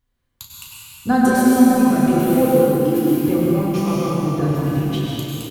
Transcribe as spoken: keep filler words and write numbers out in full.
na dis young pipo dey follow if dem wan travel go dat village.